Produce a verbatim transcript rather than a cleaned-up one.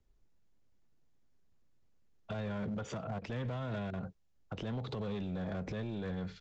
ايوه بس هتلاقي بقى، هتلاقي مقتبل ال- هتلاقي ال-